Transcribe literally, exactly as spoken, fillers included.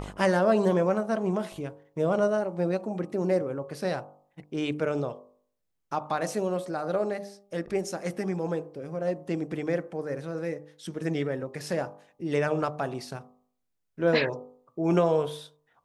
A la vaina me van a dar mi magia, me van a dar, me voy a convertir en un héroe, lo que sea. Y, pero no. Aparecen unos ladrones, él piensa, este es mi momento, es hora de, de mi primer poder, eso es de subir de nivel, lo que sea. Le dan una paliza. Luego, unos,